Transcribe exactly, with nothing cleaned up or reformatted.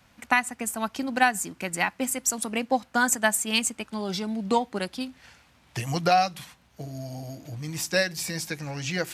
está essa questão aqui no Brasil? Quer dizer, a percepção sobre a importância da ciência e tecnologia mudou por aqui? Tem mudado. O, o Ministério de Ciência e Tecnologia